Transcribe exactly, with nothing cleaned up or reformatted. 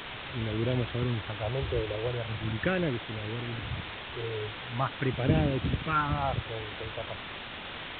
Inauguramos ahora un campamento de la Guardia Republicana, que es una guardia eh, más preparada, equipada, con, con capacidad.